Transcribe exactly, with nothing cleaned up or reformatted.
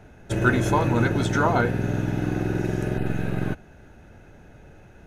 It was pretty fun when it was dry.